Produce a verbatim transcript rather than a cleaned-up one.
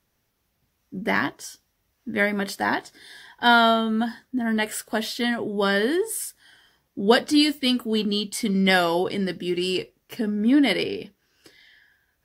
that, very much that. Um, then our next question was, what do you think we need to know in the beauty community?